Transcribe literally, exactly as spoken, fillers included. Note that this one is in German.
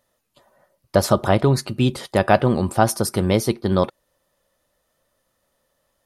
Das Verbreitungsgebiet der Gattung umfasst das gemäßigte Nord